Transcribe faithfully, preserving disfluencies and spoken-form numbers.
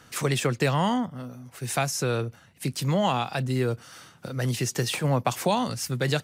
Il faut aller sur le terrain. Euh, on fait face euh, effectivement à, à des euh, manifestations euh, parfois. Ça ne veut pas dire